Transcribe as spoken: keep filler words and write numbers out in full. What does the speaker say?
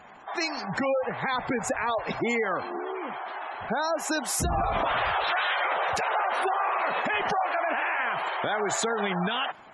Nothing good happens out here. Has himself to the floor. He broke him in half. That was certainly not